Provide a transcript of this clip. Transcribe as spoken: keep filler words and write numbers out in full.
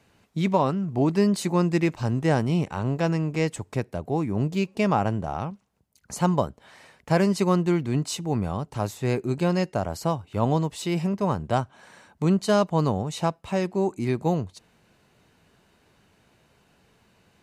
이 번 모든 직원들이 반대하니 안 가는 게 좋겠다고 용기 있게 말한다. 삼 번 다른 직원들 눈치 보며 다수의 의견에 따라서 영혼 없이 행동한다. 문자 번호 샵 팔구일공